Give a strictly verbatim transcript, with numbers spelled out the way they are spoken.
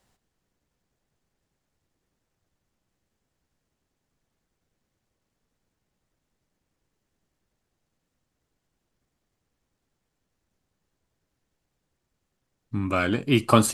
Vale. ¿Y